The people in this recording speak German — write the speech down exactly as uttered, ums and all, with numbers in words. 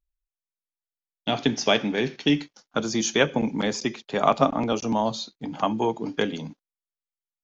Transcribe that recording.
Nach dem Zweiten Weltkrieg hatte sie schwerpunktmäßig Theaterengagements in Hamburg und Berlin.